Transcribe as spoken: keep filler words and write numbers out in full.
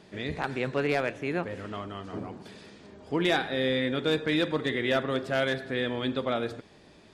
¿Eh? También podría haber sido. Pero no, no, no, no. Julia, eh, no te he despedido porque quería aprovechar este momento para despedir.